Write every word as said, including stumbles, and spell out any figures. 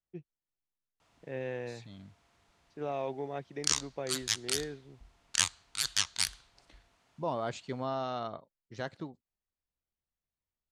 É, Sim. sei lá, alguma aqui dentro do país mesmo. Bom, eu acho que uma. Já que tu